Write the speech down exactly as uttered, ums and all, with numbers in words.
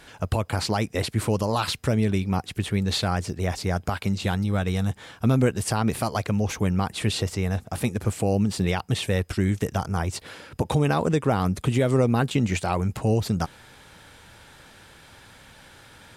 a podcast like this before the last Premier League match between the sides at the Etihad back in January, and I remember at the time it felt like a must-win match for City, and I think the performance and the atmosphere proved it that night. But coming out of the ground, could you ever imagine just how important that